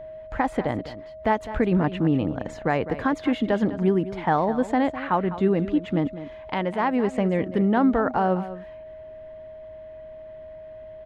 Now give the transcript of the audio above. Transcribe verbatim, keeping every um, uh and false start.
precedent, that's pretty much meaningless, right? The Constitution doesn't really tell the Senate how to do impeachment. And as Abby was saying, there, the number of